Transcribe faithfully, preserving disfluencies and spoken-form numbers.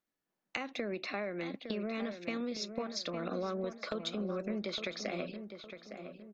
After retirement, After he retirement, ran a family sports store along with coaching Northern Districts A.